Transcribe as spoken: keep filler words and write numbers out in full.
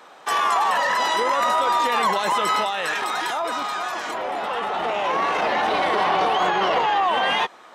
You're about to start chanting, why so quiet?